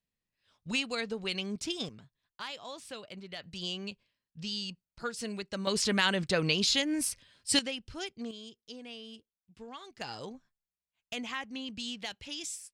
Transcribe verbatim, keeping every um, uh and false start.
We were the winning team. I also ended up being the person with the most amount of donations. So they put me in a Bronco and had me be the pace